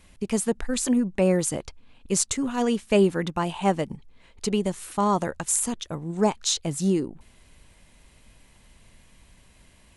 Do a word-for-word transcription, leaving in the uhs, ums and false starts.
because the person who bears it is too highly favored by heaven to be the father of such a wretch as you.